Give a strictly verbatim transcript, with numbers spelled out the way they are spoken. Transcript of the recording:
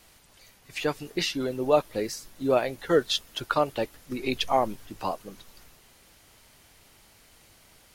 If you have an issue in the workplace, you are encouraged to contact the H R department.